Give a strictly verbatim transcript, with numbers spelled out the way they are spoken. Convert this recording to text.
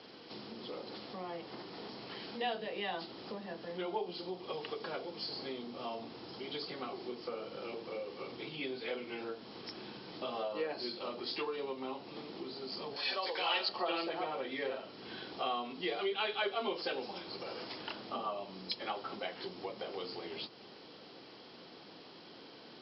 So. Right. No, that yeah. Go ahead. Barry. You know what was what, oh God? What was his name? Um, he just came out with uh, uh, uh, he and his editor. Uh, yes. The, uh, the Story of a Mountain was this. Oh, Had all the lines crossed out. Yeah. Um, yeah. I mean, I, I I'm of several minds about it, um, and I'll come back to what that was later.